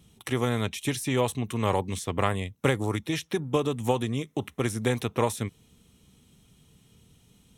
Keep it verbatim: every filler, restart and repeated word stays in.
откриване на четиридесет и осмото Народно събрание. Преговорите ще бъдат водени от президентът Росен